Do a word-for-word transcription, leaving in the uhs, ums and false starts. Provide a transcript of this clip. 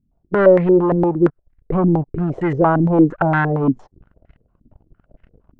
There he laid with penny pieces on his eyes.